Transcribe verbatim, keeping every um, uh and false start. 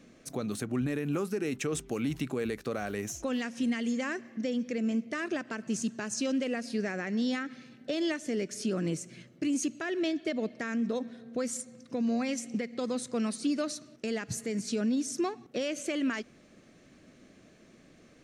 cuando se vulneren los derechos político-electorales. Con la finalidad de incrementar la participación de la ciudadanía en las elecciones, principalmente votando, pues como es de todos conocidos, el abstencionismo es el mayor